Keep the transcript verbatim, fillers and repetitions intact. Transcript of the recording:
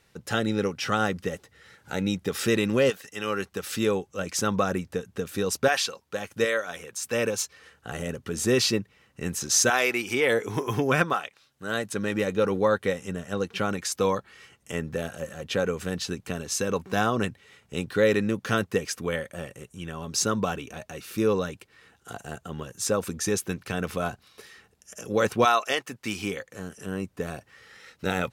a tiny little tribe that I need to fit in with in order to feel like somebody, to, to feel special. Back there, I had status, I had a position in society. Here, who am I? All right, so maybe I go to work at, in an electronics store, and uh, I, I try to eventually kind of settle down and, and create a new context where, uh, you know, I'm somebody. I, I feel like uh, I'm a self-existent kind of a worthwhile entity here. Uh, right? Uh, now,